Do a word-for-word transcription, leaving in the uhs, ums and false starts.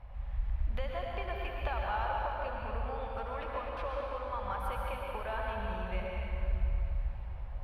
ދެދައްޕިނު ފިއްތާ ބާރުކޮށްގެ ހުރުމުން ރުޅި ކޮންޓްރޯލް ކުރުމަށް މަސައްކަތް ކުރާހެން ހީވެ